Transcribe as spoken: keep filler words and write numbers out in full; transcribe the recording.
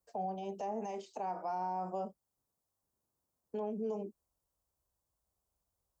telefone, a internet travava. Não, não,